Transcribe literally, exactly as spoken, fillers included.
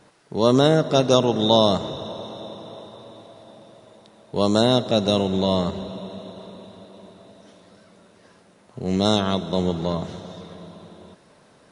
وما قدر الله وما قدر الله وما عظم الله.